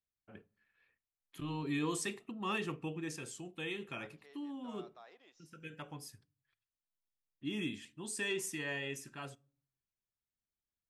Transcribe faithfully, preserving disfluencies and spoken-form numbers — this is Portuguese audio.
Tu, e eu sei que tu manja um pouco desse assunto aí, cara. O que que Aquele da, tu da tá Iris? sabendo que tá acontecendo? Iris, não sei se é esse caso.